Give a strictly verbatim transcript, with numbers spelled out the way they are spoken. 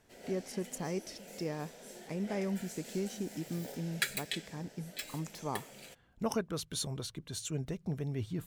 der zur Zeit der Einweihung dieser Kirche eben im Vatikan im Amt war. Noch etwas Besonderes gibt es zu entdecken, wenn wir hier